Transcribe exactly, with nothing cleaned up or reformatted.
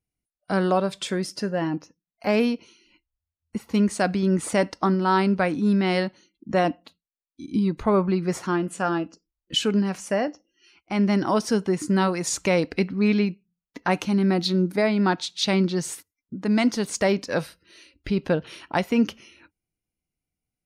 a lot of truth to that. A, things are being said online by email that you probably with hindsight shouldn't have said. And then also this no escape. It really, I can imagine, very much changes the mental state of people. I think